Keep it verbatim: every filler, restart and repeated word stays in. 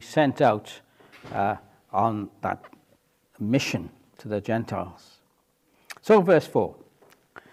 sent out uh, on that mission to the Gentiles. So verse four,